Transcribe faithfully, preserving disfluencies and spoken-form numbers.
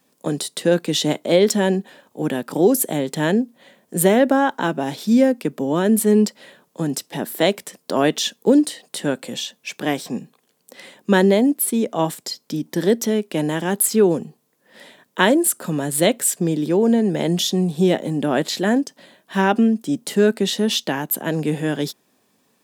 und türkische Eltern oder Großeltern, selber aber hier geboren sind und perfekt Deutsch und Türkisch sprechen. Man nennt sie oft die dritte Generation. eins Komma sechs Millionen Menschen hier in Deutschland haben die türkische Staatsangehörigkeit.